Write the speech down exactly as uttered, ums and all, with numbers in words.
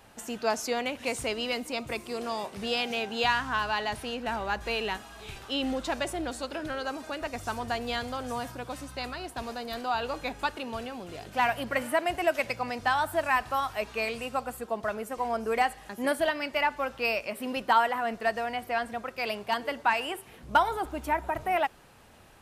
Situaciones que se viven siempre que uno viene, viaja, va a las islas o va a Tela, y muchas veces nosotros no nos damos cuenta que estamos dañando nuestro ecosistema y estamos dañando algo que es patrimonio mundial. Claro, y precisamente lo que te comentaba hace rato, eh, que él dijo que su compromiso con Honduras Así no es. solamente era porque es invitado a las aventuras de Don Esteban, sino porque le encanta el país. Vamos a escuchar parte de la...